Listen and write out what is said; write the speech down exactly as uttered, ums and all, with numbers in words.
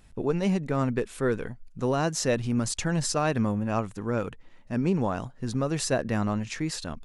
But when they had gone a bit further, the lad said he must turn aside a moment out of the road, and meanwhile his mother sat down on a tree stump.